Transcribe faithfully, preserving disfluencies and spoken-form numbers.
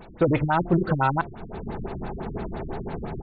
สวัสดีครับคุณลูกค้า